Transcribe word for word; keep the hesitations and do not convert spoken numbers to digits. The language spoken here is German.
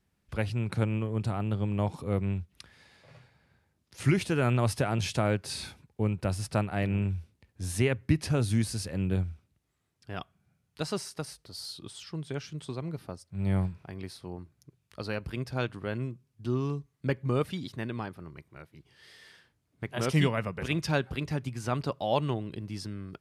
Brechen können unter anderem noch ähm, flüchtet dann aus der Anstalt und das ist dann ein sehr bittersüßes Ende. Ja, das ist, das, das ist schon sehr schön zusammengefasst. Ja. Eigentlich so. Also er bringt halt Randall McMurphy, ich nenne immer einfach nur McMurphy. McMurphy das klingt auch einfach besser. Bringt halt, bringt halt die gesamte Ordnung in diesem